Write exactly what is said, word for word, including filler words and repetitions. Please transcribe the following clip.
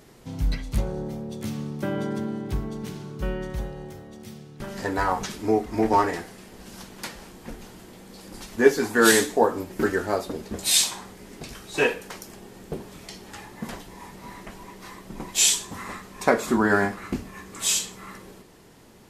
And now move, move on in. This is very important for your husband. Sit. Touch the rear end.